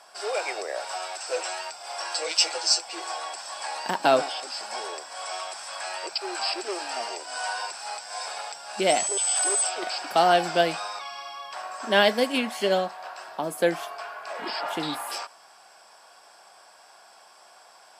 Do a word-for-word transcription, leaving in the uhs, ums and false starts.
Go anywhere. The toy chicken disappeared. Uh-oh. Yeah. Call everybody. No, I think you should all search.